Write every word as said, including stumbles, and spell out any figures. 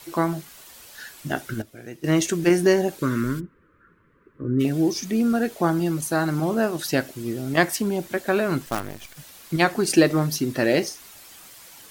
реклама. Да, направете нещо без да е реклама. Не е лошо да има реклами, ама сега не мога да е във всяко видео. Някакси ми е прекалено това нещо. Някой следвам с интерес,